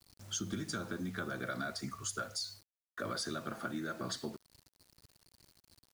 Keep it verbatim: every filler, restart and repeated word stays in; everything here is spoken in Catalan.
S'utilitza la tècnica de granats incrustats, que va ser la preferida pels pobles.